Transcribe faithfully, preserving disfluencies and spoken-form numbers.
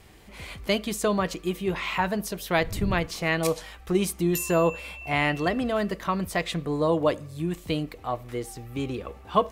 Thank you so much. If you haven't subscribed to my channel, please do so, and let me know in the comment section below what you think of this video. Hope